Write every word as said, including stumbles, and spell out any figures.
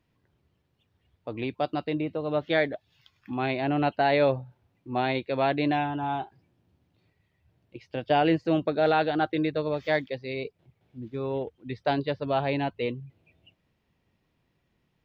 Paglipat natin dito ka backyard, may ano na tayo, may kabady na na extra challenge tong pag-alaga natin dito ka backyard kasi medyo distansya sa bahay natin.